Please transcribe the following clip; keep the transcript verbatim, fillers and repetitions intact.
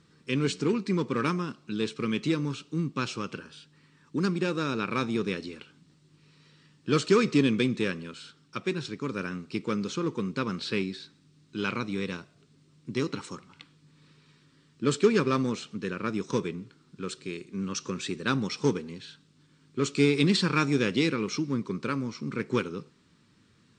En nuestro último programa les prometíamos un paso atrás, una mirada a la radio de ayer. Los que hoy tienen veinte años apenas recordarán que cuando solo contaban seis, la radio era de otra forma. Los que hoy hablamos de la radio joven, los que nos consideramos jóvenes, los que en esa radio de ayer a lo sumo encontramos un recuerdo,